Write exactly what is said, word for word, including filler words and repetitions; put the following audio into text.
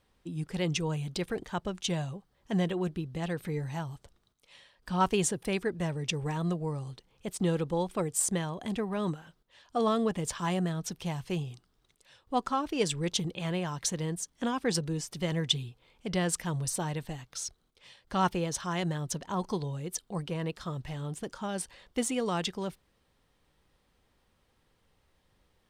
you could enjoy a different cup of joe and that it would be better for your health. Coffee is a favorite beverage around the world. It's notable for its smell and aroma, along with its high amounts of caffeine. While coffee is rich in antioxidants and offers a boost of energy, it does come with side effects. Coffee has high amounts of alkaloids, organic compounds that cause physiological effects